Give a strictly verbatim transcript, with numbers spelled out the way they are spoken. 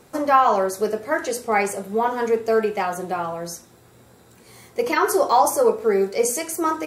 dollars with a purchase price of one hundred thirty thousand dollars. The council also approved a six-month